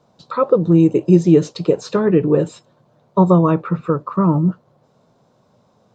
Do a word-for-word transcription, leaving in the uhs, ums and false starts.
It's probably the easiest to get started with, although I prefer Chrome.